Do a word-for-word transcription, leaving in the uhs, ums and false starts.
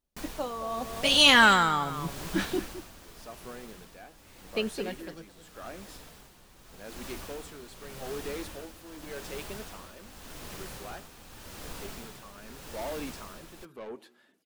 Cool. Bam! Suffering and the death. Thanks so much for listening. Jesus Christ. And as we get closer to the spring holy days, hopefully we are taking the time to reflect, taking the time, quality time to devote